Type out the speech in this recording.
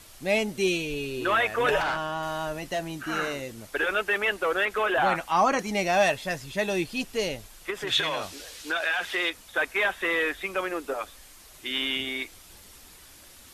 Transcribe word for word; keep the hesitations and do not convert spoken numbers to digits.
Mentira. No hay cola. No, me está mintiendo. Pero no te miento, no hay cola. Bueno, ahora tiene que haber, ya si ya lo dijiste. ¿Qué sé yo? No, hace, saqué hace cinco minutos. Y